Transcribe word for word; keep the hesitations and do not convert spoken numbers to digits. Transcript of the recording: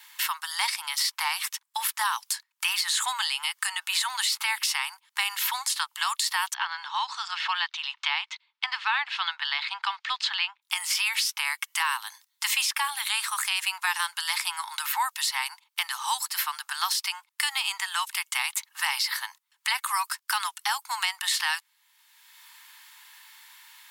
van beleggingen stijgt of daalt. Deze schommelingen kunnen bijzonder sterk zijn bij een fonds dat blootstaat aan een hogere volatiliteit en de waarde van een belegging kan plotseling en zeer sterk dalen. De fiscale regelgeving waaraan beleggingen onderworpen zijn en de hoogte van de belasting kunnen in de loop der tijd wijzigen. BlackRock kan op elk moment besluiten